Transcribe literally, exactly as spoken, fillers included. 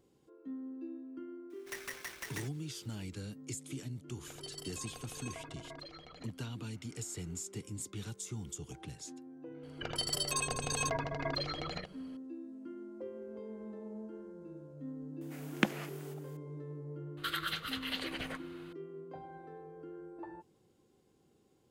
Romy Schneider ist wie ein Duft, der sich verflüchtigt und dabei die Essenz der Inspiration zurücklässt.